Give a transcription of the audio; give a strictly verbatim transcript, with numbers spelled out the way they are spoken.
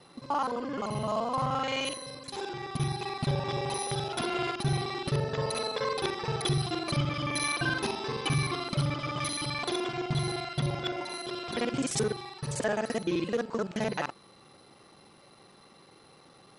望來。ในที่สุดสารคดีเรื่องคนแพ้ดับ